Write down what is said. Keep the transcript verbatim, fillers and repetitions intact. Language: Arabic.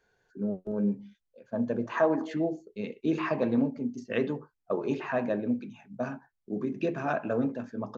فنون. فانت بتحاول تشوف ايه الحاجه اللي ممكن تسعده او ايه الحاجه اللي ممكن يحبها، وبتجيبها لو انت في مقدار